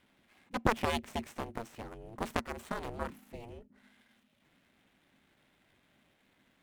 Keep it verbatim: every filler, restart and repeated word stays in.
E poi c'è X X Tentacion, questa canzone Morphine